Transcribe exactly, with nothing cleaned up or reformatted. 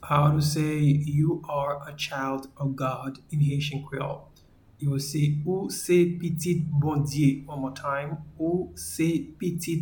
how to say you are a child of God in Haitian Creole. You will say ou c'est petit bon Dieu. One more time. Ou c'est petit